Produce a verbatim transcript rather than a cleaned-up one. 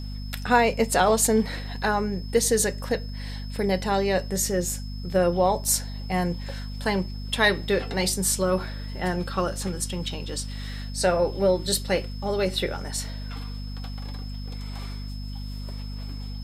Hi, it's Allison. Um, this is a clip for Natalia. This is the waltz, and playing, try to do it nice and slow and call it some of the string changes. So we'll just play all the way through on this.